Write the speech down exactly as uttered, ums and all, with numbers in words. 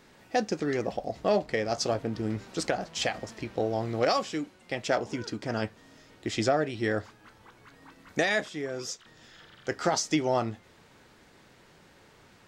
Head to the rear of the hall. Okay, that's what I've been doing. Just gotta chat with people along the way. Oh shoot! Can't chat with you two, can I? Because she's already here. There she is! The crusty one!